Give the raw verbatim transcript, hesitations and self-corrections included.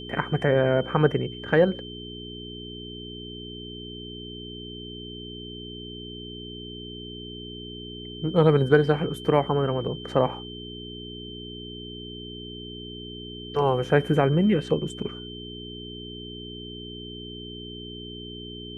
احمد محمد هنيدي، تخيل. انا بالنسبه لي بصراحه الاسطوره محمد رمضان بصراحه. اه مش عايز تزعل مني بس هو الاسطوره.